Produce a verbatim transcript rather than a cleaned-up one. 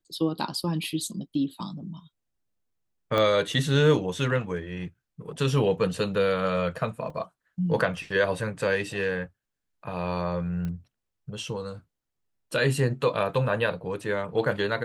说打算去什么地方的吗？呃，其实我是认为，我这是我本身的看法吧。我嗯感觉好像在一些，啊、嗯怎么说呢，在一些东啊、东南亚的国家，我感觉那个